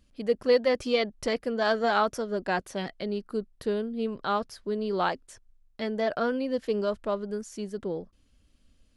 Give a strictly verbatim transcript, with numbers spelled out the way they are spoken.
He declared that he had taken the other out of the gutter and he could turn him out when he liked, and that only the finger of Providence sees it all.